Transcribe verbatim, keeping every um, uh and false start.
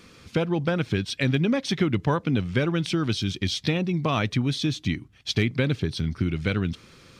federal benefits, and the New Mexico Department of Veteran Services is standing by to assist you. State benefits include a veteran's